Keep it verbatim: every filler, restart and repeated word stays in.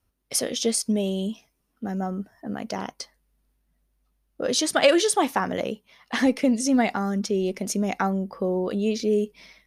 So it's just me, my mum, and my dad. Well, it's just my it was just my family. I couldn't see my auntie, I couldn't see my uncle, and usually